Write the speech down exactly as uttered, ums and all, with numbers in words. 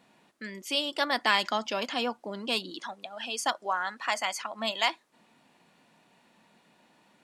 唔知今日大角咀體育館嘅兒童遊戲室玩派晒籌未呢？